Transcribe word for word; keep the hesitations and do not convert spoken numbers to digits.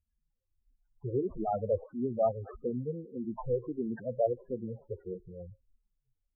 Grundlage dafür waren Spenden und die tägliche Mitarbeit der Dienstbevölkerung.